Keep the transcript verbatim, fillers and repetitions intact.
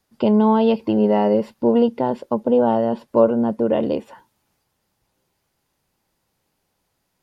que no hay actividades públicas o privadas por naturaleza.